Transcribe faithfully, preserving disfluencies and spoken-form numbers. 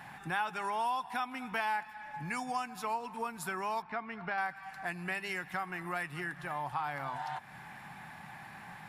Now they're all coming back, new ones, old ones, they're all coming back, and many are coming right here to Ohio.